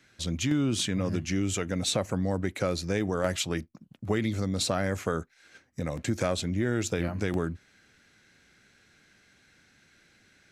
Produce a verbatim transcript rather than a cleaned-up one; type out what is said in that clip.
and Jews, you know, mm-hmm. the Jews are going to suffer more because they were actually waiting for the Messiah for, you know, two thousand years. They, yeah. they were